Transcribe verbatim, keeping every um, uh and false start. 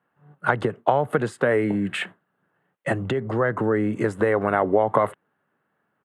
I get off of the stage, and Dick Gregory is there when I walk off.